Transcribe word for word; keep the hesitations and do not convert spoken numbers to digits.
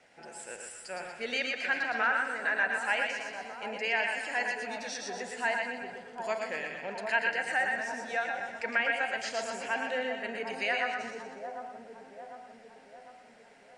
Das ist. Wir leben bekanntermaßen in einer Zeit, in der sicherheitspolitische Gewissheiten bröckeln. Und gerade deshalb müssen wir gemeinsam entschlossen handeln, wenn wir die wehrhaften